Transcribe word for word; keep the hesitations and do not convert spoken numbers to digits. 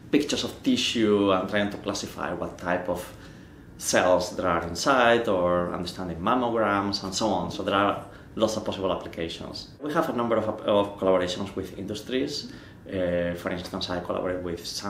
pictures of tissue and trying to classify what type of cells there are inside, or understanding mammograms and so on. So there are lots of possible applications. We have a number of, of collaborations with industries. Uh, for instance, I collaborate with Samsung